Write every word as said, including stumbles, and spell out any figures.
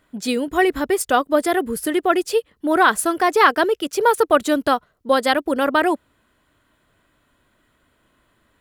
ଯେଉଁଭଳି ଭାବେ ଷ୍ଟକ୍ ବଜାର ଭୁଶୁଡ଼ି ପଡ଼ିଛି, ମୋର ଆଶଙ୍କା ଯେ ଆଗାମୀ କିଛି ମାସ ପର୍ଯ୍ୟନ୍ତ ବଜାର ପୁନର୍ବାର